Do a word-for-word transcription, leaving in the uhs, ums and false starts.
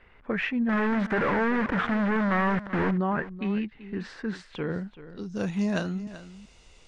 for she knows that old hungry mouth will not eat his sister, the hen.